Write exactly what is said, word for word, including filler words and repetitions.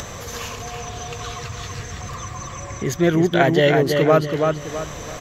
इसमें रूट आ जाएगा। उसके बाद